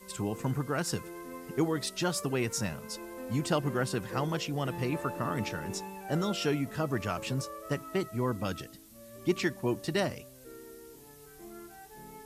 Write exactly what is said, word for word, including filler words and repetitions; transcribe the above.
tool from Progressive. It works just the way it sounds. You tell Progressive how much you want to pay for car insurance, and they'll show you coverage options that fit your budget. Get your quote today.